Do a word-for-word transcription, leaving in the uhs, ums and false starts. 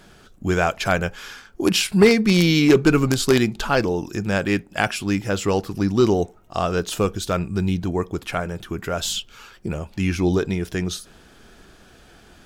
without China, which may be a bit of a misleading title in that it actually has relatively little uh, that's focused on the need to work with China to address, you know, the usual litany of things.